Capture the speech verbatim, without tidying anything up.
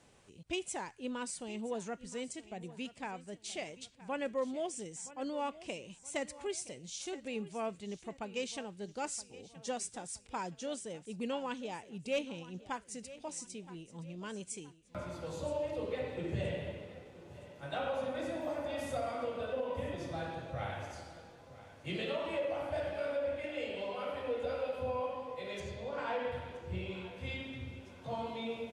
Peter Imaswen, who was represented by the vicar of the church, Venerable Moses Onuoke, said Christians should be involved in the propagation of the gospel, just as Pa Joseph Igbinowahia Idehe impacted positively on humanity. It is for somebody to get prepared, and that was the reason why this servant of the Lord gave his life to Christ. He may not be a perfect man at the beginning, but one thing we thank God for in his life, he keep coming